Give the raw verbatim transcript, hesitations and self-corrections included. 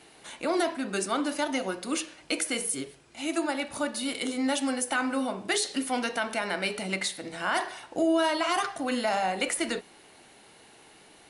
Et on n'a plus besoin de faire des retouches excessives. هذوما لي برودوي اللي نجمو نستعملوهم باش الفون دو تان تاعنا ما يتهلكش في النهار والعرق ولا ليكسي دو